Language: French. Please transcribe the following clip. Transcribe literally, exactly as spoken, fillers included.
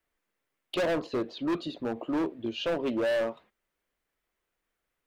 quarante-sept lotissement Clos de Chambriard